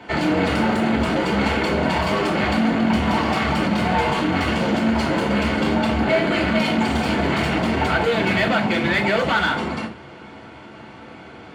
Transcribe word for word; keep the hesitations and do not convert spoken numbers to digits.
Hadi önüne bak, kendine göğü bana.